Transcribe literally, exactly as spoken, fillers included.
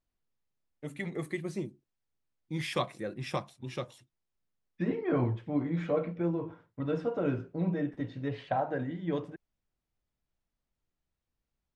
Eu fiquei, eu fiquei, tipo assim, em choque, tá ligado? Em choque, em choque. Sim, meu, tipo, em choque pelo, por dois fatores. Um dele ter te deixado ali e outro